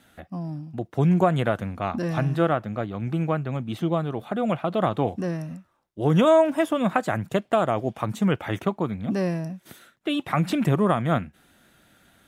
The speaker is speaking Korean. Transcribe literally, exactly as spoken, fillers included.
어. 뭐 본관이라든가 네. 관저라든가 영빈관 등을 미술관으로 활용을 하더라도 네. 원형 훼손은 하지 않겠다라고 방침을 밝혔거든요. 네. 근데 이 방침대로라면